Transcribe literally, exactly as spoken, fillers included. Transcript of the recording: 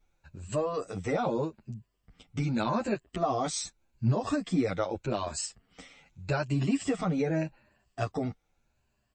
wil wel die nadruk plaas, nog 'n keer daarop plaas, dat die liefde van die Here 'n kom